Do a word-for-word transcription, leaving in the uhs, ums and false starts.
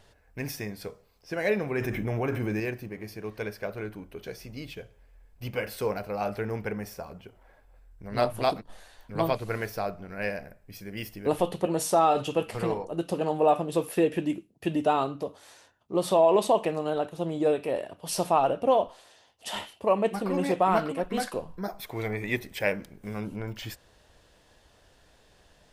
Nel senso, se magari non volete più, non vuole più vederti perché si è rotta le scatole e tutto, cioè si dice di persona, tra l'altro, e non per messaggio. Non No, ha, ha l'ha- fatto... non l'ha ma- fatto per messaggio, non è... Vi siete visti, L'ha vero? fatto per messaggio perché che non- Però... ha detto che non voleva farmi soffrire più di, più di tanto. Lo so, lo so che non è la cosa migliore che possa fare, però, cioè, provo a Ma mettermi nei suoi come... Ma panni, come... Ma, capisco? ma... Scusami, io ti... Cioè, non, non ci